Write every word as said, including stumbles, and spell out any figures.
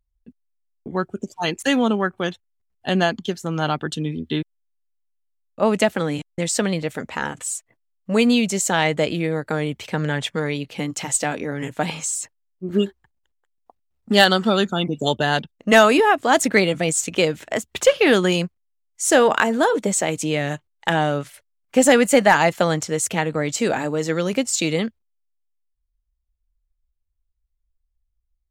work with the clients they want to work with. And that gives them that opportunity to do. Oh, definitely. There's so many different paths. When you decide that you are going to become an entrepreneur, you can test out your own advice. Mm-hmm. Yeah, and I'll probably find it's all bad. No, you have lots of great advice to give, particularly. So I love this idea of, because I would say that I fell into this category too. I was a really good student.